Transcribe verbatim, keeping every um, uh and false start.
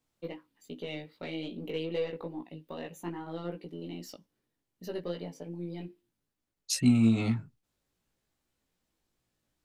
Así que fue increíble ver como el poder sanador que tiene eso. Eso te podría hacer muy bien. Sí.